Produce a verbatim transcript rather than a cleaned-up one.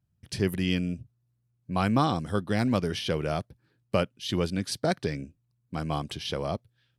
activity in my mom. Her grandmother showed up, but she wasn't expecting my mom to show up.